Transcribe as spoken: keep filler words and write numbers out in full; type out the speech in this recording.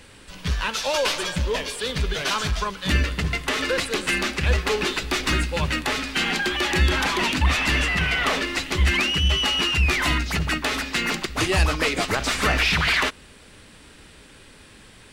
And all of these groups seem to be coming from England. This is Ed Rooney reporting. The Animator. That's fresh.